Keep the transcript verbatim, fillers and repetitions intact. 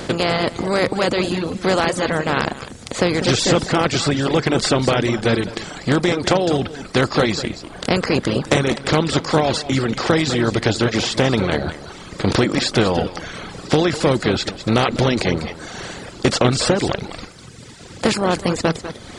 it, whether you realize it or not. So you're just, just subconsciously you're looking at somebody that it, you're being told they're crazy and creepy, and it comes across even crazier because they're just standing there, completely still, fully focused, not blinking. It's unsettling. There's a lot of things about